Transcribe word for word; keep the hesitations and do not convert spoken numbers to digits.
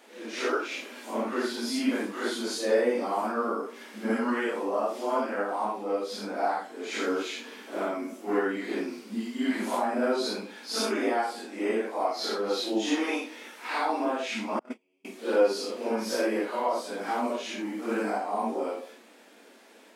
in church on Christmas Eve and Christmas Day in honor or memory of a loved one. There are envelopes in the back of the church um, where you can you, you can find those. And somebody asked at the eight o'clock service, well, Jimmy, how much money does a poinsettia cost, and how much should we put in that envelope?